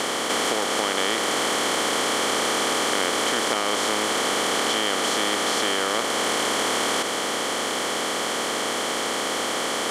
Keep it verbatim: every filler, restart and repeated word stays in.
four point eight, and a two thousand G M C Sierra.